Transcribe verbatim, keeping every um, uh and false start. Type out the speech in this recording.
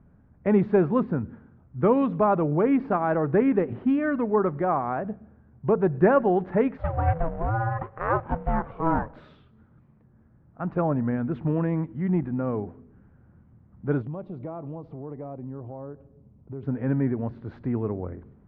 And he says, listen, those by the wayside are they that hear the word of God, but the devil takes away the word out of their hearts. I'm telling you, man, this morning you need to know that as much as God wants the word of God in your heart, there's an enemy that wants to steal it away.